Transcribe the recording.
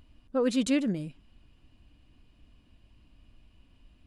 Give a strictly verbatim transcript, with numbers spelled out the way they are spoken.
What would you do to me?